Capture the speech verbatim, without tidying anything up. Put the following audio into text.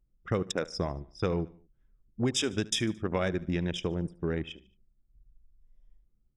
protest song. So which of the two provided the initial inspiration?